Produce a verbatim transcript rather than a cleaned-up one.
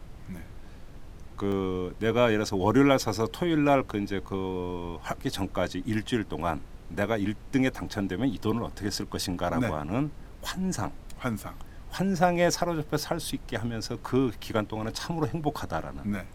네. 그 내가 예를 들어서 월요일 날 사서 토요일 날 그 이제 그 하기 전까지 일주일 동안 내가 일 등에 당첨되면 이 돈을 어떻게 쓸 것인가라고 네. 하는 환상. 환상. 환상에 사로잡혀 살 수 있게 하면서 그 기간 동안은 참으로 행복하다라는. 네.